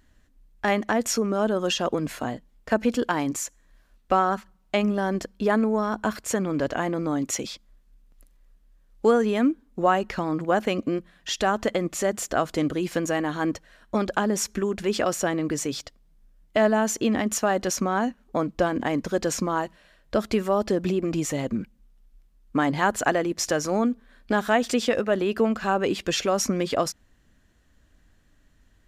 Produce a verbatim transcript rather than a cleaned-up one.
Ein allzu mörderischer Unfall. Kapitel eins. Bath, England, Januar achtzehnhunderteinundneunzig. William, Viscount Worthington, starrte entsetzt auf den Brief in seiner Hand, und alles Blut wich aus seinem Gesicht. Er las ihn ein zweites Mal und dann ein drittes Mal, doch die Worte blieben dieselben. »Mein herzallerliebster Sohn, nach reichlicher Überlegung habe ich beschlossen, mich aus